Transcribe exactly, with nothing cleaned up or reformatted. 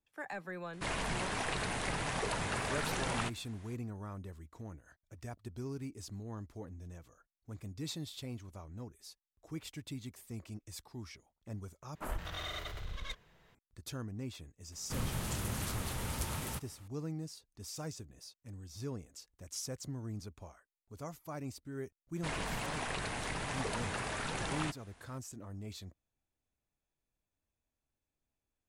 For everyone. Web stagnation waiting around every corner, adaptability is more important than ever. When conditions change without notice, quick strategic thinking is crucial. And with Op, determination is essential. It's this willingness, decisiveness, and resilience that sets Marines apart. With our fighting spirit, we don't just fight. We win. Marines are the constant our nation